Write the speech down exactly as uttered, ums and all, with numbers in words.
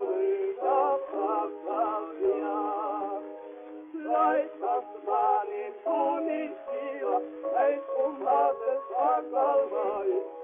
Vielleicht das war nicht so nicht viel, es umhat es war